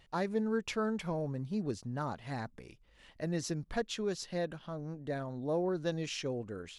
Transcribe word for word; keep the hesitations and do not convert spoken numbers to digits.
Ivan returned home, and he was not happy, and his impetuous head hung down lower than his shoulders.